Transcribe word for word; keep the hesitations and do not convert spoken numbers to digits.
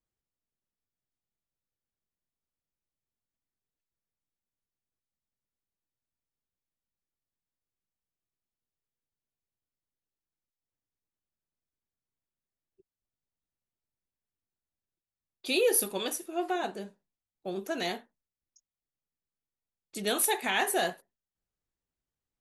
Que isso? Como assim foi roubada? Conta, né? De dentro dessa casa?